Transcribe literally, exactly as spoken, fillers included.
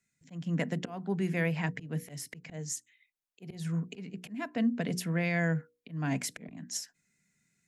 thinking that the dog will be very happy with this because it is, it, it can happen, but it's rare in my experience.